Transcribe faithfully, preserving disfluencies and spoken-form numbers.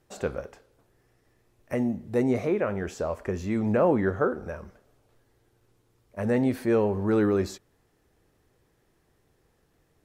rest of it. And then you hate on yourself because you know you're hurting them. And then you feel really, really